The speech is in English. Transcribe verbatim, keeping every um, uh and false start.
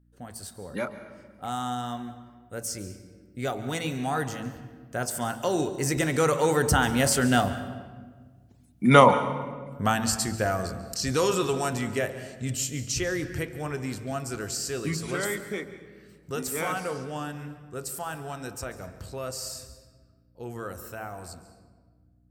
points to score. Yep. Um, let's see. You got winning margin. That's fun. Oh, is it going to go to overtime? Yes or no? No. Minus two thousand. See, those are the ones you get. You you cherry pick one of these ones that are silly. You so cherry let's, pick. Let's yes. find a one. Let's find one that's like a plus over a thousand.